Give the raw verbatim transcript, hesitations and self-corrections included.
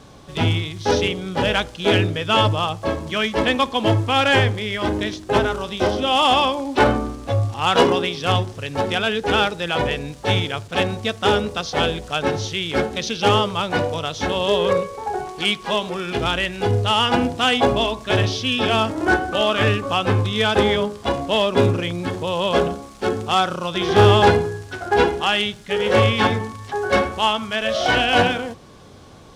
Y sin ver a quién me daba, y hoy tengo como premio que estar arrodillado, arrodillado frente al altar de la mentira, frente a tantas alcancías que se llaman corazón, y comulgar en tanta hipocresía por el pan diario, por un rincón. Arrodillado hay que vivir pa' merecer